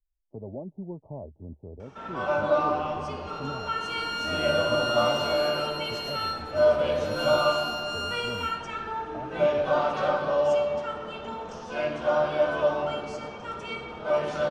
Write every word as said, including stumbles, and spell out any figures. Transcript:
For the ones who work hard to ensure their experience